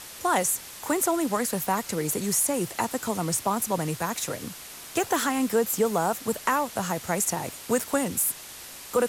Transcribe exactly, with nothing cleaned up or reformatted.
Plus, Quince only works with factories that use safe, ethical, and responsible manufacturing. Get the high-end goods you'll love without the high price tag with Quince. Go to